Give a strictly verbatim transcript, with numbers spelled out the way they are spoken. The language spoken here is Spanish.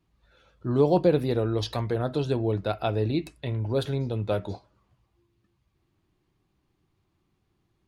Luego perdieron los campeonatos de vuelta a The Elite en Wrestling Dontaku.